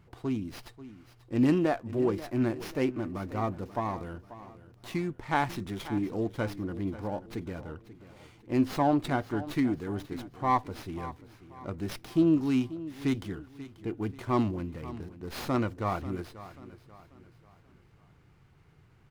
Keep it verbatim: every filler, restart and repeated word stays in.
pleased. And in that voice, in that statement by God the Father, two passages from the Old Testament are being brought together. In Psalm chapter two, there was this prophecy of, of this kingly figure that would come one day, the, the Son of God, who is